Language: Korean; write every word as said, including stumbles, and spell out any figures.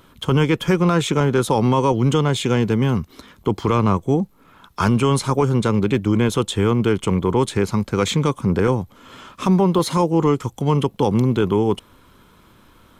저녁에 퇴근할 시간이 돼서 엄마가 운전할 시간이 되면 또 불안하고 안 좋은 사고 현장들이 눈에서 재현될 정도로 제 상태가 심각한데요. 한 번도 사고를 겪어본 적도 없는데도